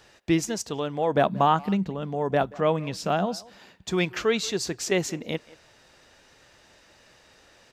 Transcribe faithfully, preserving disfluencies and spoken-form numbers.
business, to learn more about marketing, to learn more about growing your sales, to increase your success in